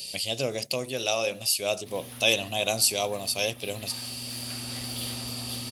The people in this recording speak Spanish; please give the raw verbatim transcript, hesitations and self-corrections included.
Imagínate lo que es Tokio al lado de una ciudad, tipo, está bien, es una gran ciudad, Buenos Aires, pero es una